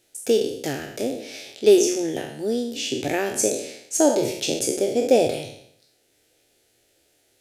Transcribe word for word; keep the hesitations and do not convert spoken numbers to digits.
sterilitate, leziuni la mâini și brațe sau deficiențe de vedere.